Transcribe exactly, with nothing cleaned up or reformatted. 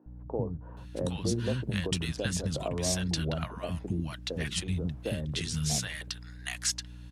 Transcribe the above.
Of course, of course. Uh, today's lesson is going to be centered around what actually uh, Jesus said next.